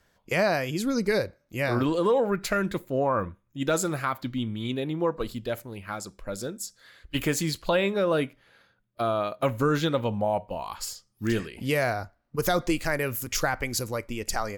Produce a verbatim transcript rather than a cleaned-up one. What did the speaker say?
Yeah, he's really good. Yeah. A little return to form. He doesn't have to be mean anymore, but he definitely has a presence because he's playing a like uh, a version of a mob boss, really. Yeah, without the kind of the trappings of like the Italian